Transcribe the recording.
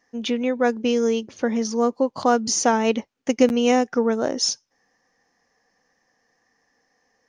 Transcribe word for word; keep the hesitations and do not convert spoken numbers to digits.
Junior Rugby League for his local club side, the Gymea Gorillas.